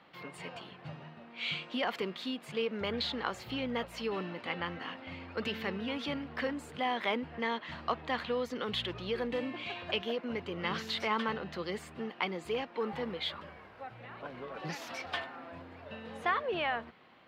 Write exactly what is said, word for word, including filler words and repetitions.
City. Hier auf dem Kiez leben Menschen aus vielen Nationen miteinander. Und die Familien, Künstler, Rentner, Obdachlosen und Studierenden ergeben mit den Nachtschwärmern und Touristen eine sehr bunte Mischung. Mist. Samir,